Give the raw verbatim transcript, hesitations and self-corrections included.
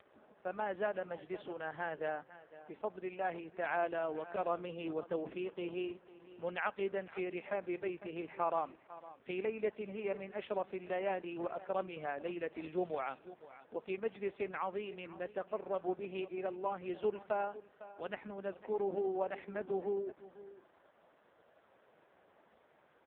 فما زال مجلسنا هذا بفضل الله تعالى وكرمه وتوفيقه منعقدا في رحاب بيته الحرام في ليلة هي من أشرف الليالي وأكرمها، ليلة الجمعة، وفي مجلس عظيم نتقرب به إلى الله زلفى ونحن نذكره ونحمده